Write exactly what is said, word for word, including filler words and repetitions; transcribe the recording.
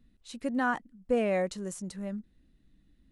She could not bear to listen to him.